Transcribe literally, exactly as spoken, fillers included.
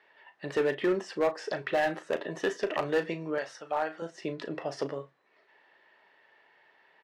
and there were dunes, rocks, and plants that insisted on living where survival seemed impossible.